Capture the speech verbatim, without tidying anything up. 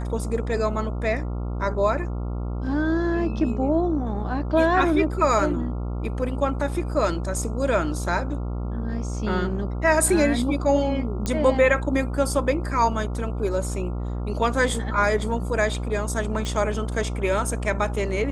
conseguiram pegar uma no pé agora. Ah, que E, bom. Ah, e tá claro, no pé, né? ficando. E por enquanto tá ficando, tá segurando, sabe? Ai, sim, Ah, no, É assim, ai, eles no pé. ficam de É. bobeira comigo, que eu sou bem calma e tranquila, assim. Enquanto as, ah, eles vão furar as crianças, as mães choram junto com as crianças, quer bater neles.